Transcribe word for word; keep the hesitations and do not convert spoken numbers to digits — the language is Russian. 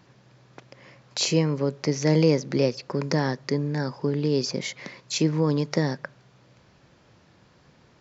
чем вот ты залез блядь куда ты нахуй лезешь чего не так